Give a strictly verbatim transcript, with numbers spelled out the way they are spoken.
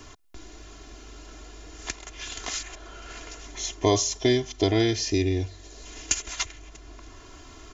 спасская вторая серия